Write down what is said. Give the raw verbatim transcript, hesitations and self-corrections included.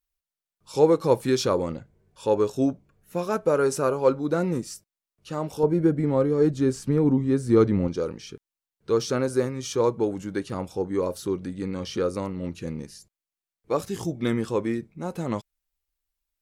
خواب کافی شبانه. خواب خوب فقط برای سرحال بودن نیست. کم خوابی به بیماری‌های جسمی و روحی زیادی منجر میشه. داشتن ذهنی شاد با وجود کم خوابی و افسردگی ناشی از آن ممکن نیست. وقتی خوب نمیخوابید، نه تنها